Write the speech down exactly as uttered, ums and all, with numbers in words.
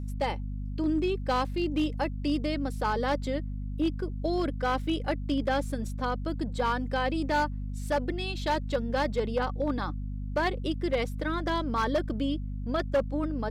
आस्तै तुं'दी काफी दी हट्टी दे मसाला च इक होर काफी हट्टी दा संस्थापक जानकारी दा सभनें शा चंगा जरिया होना, पर इक रेस्तरां दा मालक बी म्हत्तवपूर्ण